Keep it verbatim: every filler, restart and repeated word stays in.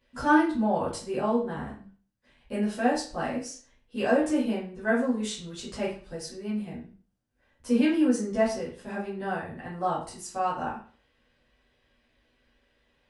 inclined more to the old man. In the first place, he owed to him the revolution which had taken place within him. To him he was indebted for having known and loved his father.